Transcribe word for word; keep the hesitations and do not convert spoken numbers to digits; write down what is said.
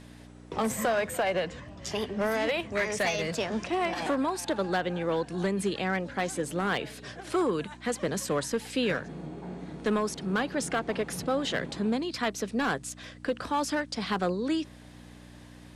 I'm so excited. We're ready? We're excited. Too. Okay. For most of eleven-year-old Lindsay Aaron Price's life, food has been a source of fear. The most microscopic exposure to many types of nuts could cause her to have a lethal